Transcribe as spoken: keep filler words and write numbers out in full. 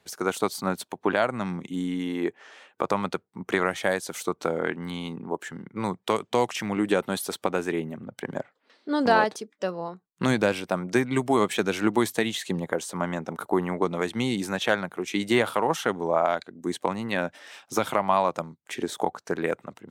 То есть когда что-то становится популярным, и потом это превращается в что-то не, в общем, ну, то, то, к чему люди относятся с подозрением, например. Ну да, вот. Типа того. Ну и даже там, да любой вообще, даже любой исторический, мне кажется, момент, там, какой ни угодно возьми, изначально, короче, идея хорошая была, а как бы исполнение захромало там через сколько-то лет, например.